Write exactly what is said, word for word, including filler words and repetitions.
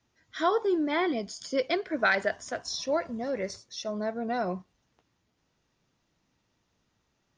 How they managed to improvise at such short notice shall never know.